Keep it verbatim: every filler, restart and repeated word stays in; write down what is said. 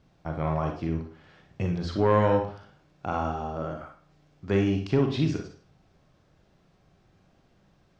not gonna like you. In this world, uh, they killed Jesus.